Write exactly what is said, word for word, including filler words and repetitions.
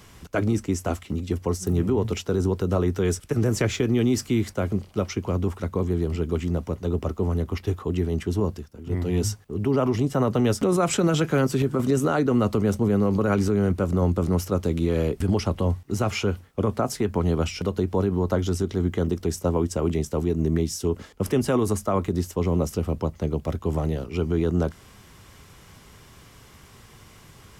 Tak niskiej stawki nigdzie w Polsce nie było. To cztery złote dalej to jest w tendencjach średnio niskich. Tak, dla przykładu w Krakowie wiem, że godzina płatnego parkowania kosztuje około dziewięć złotych. Także mm. to jest duża różnica. Natomiast no, zawsze narzekający się pewnie znajdą. Natomiast mówię, no realizujemy pewną, pewną strategię. Wymusza to zawsze rotację, ponieważ do tej pory było tak, że zwykle w weekendy ktoś stawał i cały dzień stał w jednym miejscu. No, w tym celu została kiedyś stworzona strefa płatnego parkowania, żeby jednak